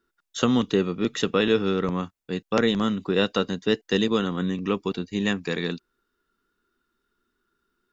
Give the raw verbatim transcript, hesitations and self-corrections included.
Samuti ei pea pükse palju hõõruma, vaid parim on, kui jätad need vette ligunema ning loputad hiljem kergelt.